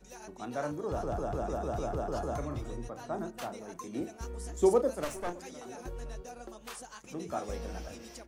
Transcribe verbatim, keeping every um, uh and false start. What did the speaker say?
दुकानदारांविरोधात आक्रमण विरोधी पथकानं कारवाई केली. सोबतच रस्ता कारवाई करण्यात आली.